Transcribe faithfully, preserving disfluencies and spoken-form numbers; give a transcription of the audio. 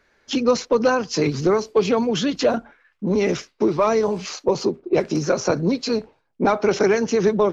gospodarcze i wzrost poziomu życia nie wpływają w sposób jakiś zasadniczy na preferencje wyborcze.